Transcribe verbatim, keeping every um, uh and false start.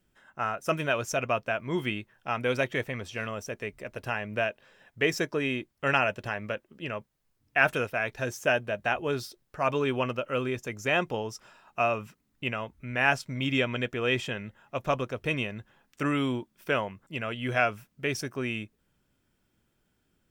Uh, something that was said about that movie, um, there was actually a famous journalist, I think, at the time that basically, or not at the time, but, you know, after the fact, has said that that was probably one of the earliest examples of, you know, mass media manipulation of public opinion through film. You know, you have basically